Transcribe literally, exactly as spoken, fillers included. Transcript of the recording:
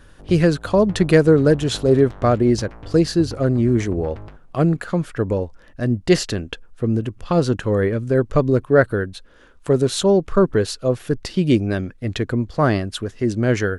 He has called together legislative bodies at places unusual, uncomfortable, and distant from the depository of their public records, for the sole purpose of fatiguing them into compliance with his measure.